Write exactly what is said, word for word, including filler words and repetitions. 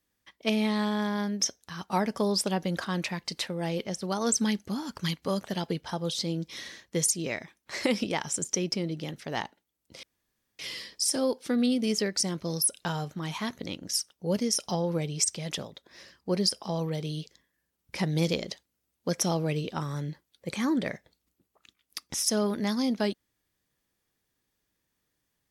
and uh, articles that I've been contracted to write, as well as my book, my book that I'll be publishing this year. Yeah, so stay tuned again for that. So for me, these are examples of my happenings. What is already scheduled? What is already committed? What's already on the calendar? So now I invite